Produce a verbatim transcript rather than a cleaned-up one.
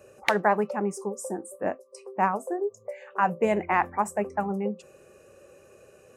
Part of Bradley County Schools since the two thousand. I've been at Prospect Elementary.